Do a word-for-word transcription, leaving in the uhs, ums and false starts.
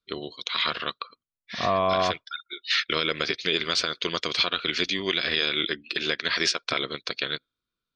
وتحرك. عارف اه. انت، اللي هو لما تتنقل مثلا طول ما انت بتحرك الفيديو، لا هي ال- الأجنحة دي ثابتة على بنتك يعني.